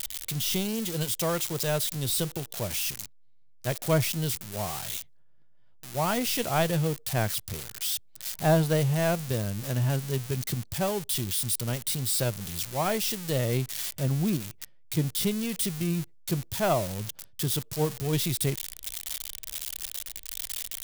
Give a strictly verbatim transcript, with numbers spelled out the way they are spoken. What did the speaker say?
can change, and it starts with asking a simple question. That question is why? Why should Idaho taxpayers, as they have been and as they've been compelled to since the nineteen seventies, why should they and we continue to be compelled to support Boise State